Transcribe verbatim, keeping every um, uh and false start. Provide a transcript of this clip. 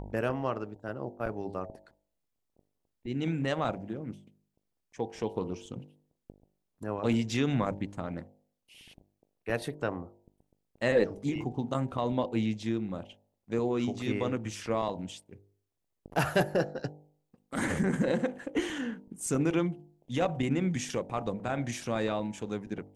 Berem vardı bir tane, o kayboldu artık. Benim ne var biliyor musun? Çok şok olursun. Ne var? Ayıcığım var bir tane. Gerçekten mi? Evet, Çok iyi. ilkokuldan kalma ayıcığım var. Ve o Çok ayıcığı iyi. bana Büşra almıştı. Sanırım ya benim Büşra, pardon ben Büşra'yı almış olabilirim.